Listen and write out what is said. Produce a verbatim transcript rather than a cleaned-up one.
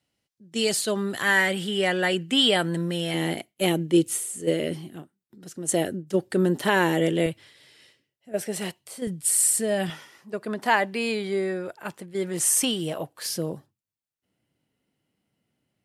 det som är hela idén med Edits, eh, ja, vad ska man säga, dokumentär eller vad ska jag säga, tidsdokumentär, eh, det är ju att vi vill se också